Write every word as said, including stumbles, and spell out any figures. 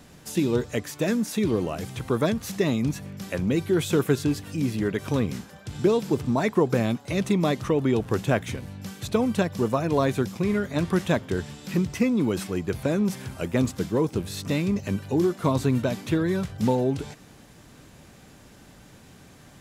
Sealer extends sealer life to prevent stains and make your surfaces easier to clean. Built with Microban antimicrobial protection, StoneTech Revitalizer Cleaner and Protector continuously defends against the growth of stain and odor-causing bacteria, mold,